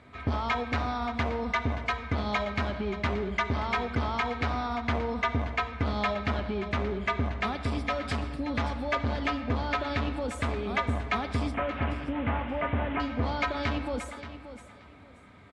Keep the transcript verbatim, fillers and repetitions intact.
Calma, amor, calma, bebê. Calma, calma, amor, calma, bebê. Antes de eu te empurrar, vou dar linguada em você. Antes de eu te empurrar, vou dar linguada em você.